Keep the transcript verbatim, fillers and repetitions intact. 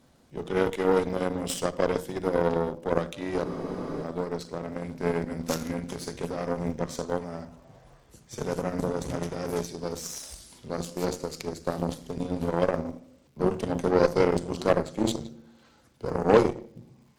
Yo creo que hoy no hemos aparecido por aquí, algunos jugadores claramente mentalmente se quedaron en Barcelona celebrando las Navidades y las, las fiestas que estamos teniendo ahora. Lo último que voy a hacer es buscar excusas, pero hoy